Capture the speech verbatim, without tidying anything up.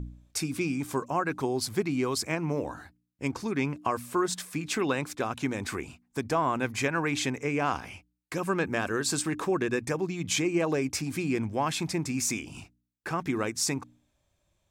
T V for articles, videos, and more, including our first feature-length documentary, The Dawn of Generation A I. Government Matters is recorded at W J L A T V in Washington, D C Copyright Sync.